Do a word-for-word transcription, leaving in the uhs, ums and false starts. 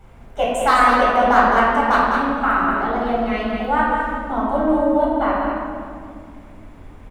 เก็บทรายเก็บกระบะล้างกระบะทำปากอะไรยังไงเพราะว่าหมอก็รู้ว่าแบบ